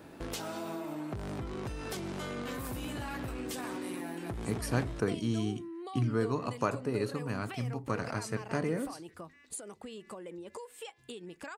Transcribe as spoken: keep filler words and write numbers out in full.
Exacto, y, y luego, aparte de eso, me da tiempo para hacer tareas